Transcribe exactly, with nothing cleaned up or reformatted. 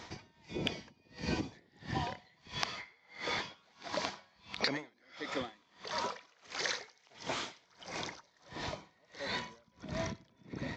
Come on. Take the line.